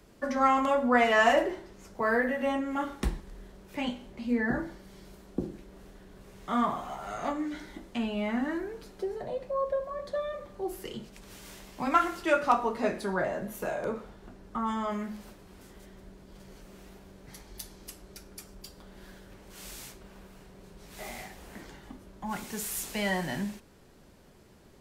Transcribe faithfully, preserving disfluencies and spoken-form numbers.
Drama red. Squared it in my paint here. Um, and does it need a little bit more time? We'll see. We might have to do a couple of coats of red, so, um, I like to spin and